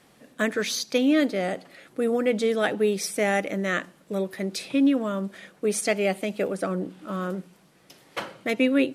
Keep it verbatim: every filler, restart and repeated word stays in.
understand it, we want to do like we said in that little continuum we studied. I think it was on, um, maybe week